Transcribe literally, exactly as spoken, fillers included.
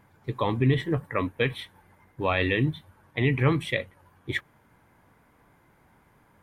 The combination of trumpets, violins and a drum set is called a "drum set".